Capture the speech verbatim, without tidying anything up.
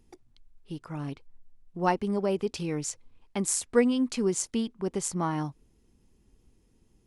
he cried, wiping away the tears and springing to his feet with a smile.